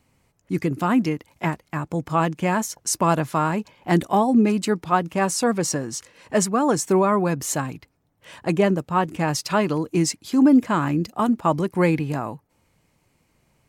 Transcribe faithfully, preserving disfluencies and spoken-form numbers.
You can find it at Apple Podcasts, Spotify, and all major podcast services, as well as through our website. Again, the podcast title is Humankind on Public Radio.